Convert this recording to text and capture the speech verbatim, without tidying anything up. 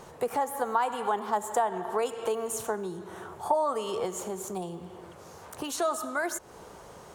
Because the Mighty One has done great things for me. Holy is his name. He shows mercy